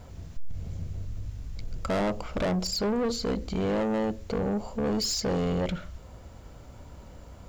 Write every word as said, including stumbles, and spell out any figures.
как французы делают тухлый сыр